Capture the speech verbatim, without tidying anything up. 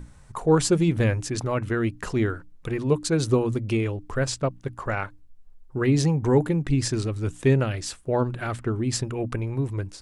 The course of events is not very clear, but it looks as though the gale pressed up the crack, raising broken pieces of the thin ice formed after recent opening movements.